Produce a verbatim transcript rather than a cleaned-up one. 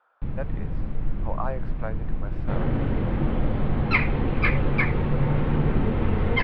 That is how I explain it to myself.